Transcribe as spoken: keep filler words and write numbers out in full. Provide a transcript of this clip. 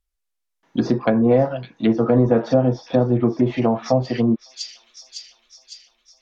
De cette manière, les organisateurs espèrent développer chez l'enfant ses réminiscences.